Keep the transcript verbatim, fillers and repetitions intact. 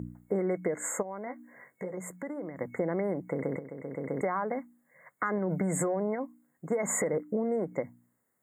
e le persone, per esprimere pienamente il potenziale, hanno bisogno di essere unite